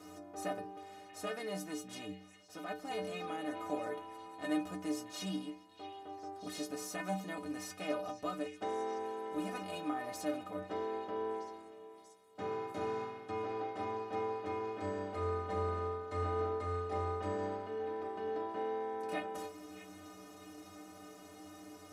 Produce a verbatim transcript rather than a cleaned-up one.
seven. seven is this G. So if I play an A minor chord, and then put this G, which is the seventh note in the scale, above it, we have an A minor seven chord.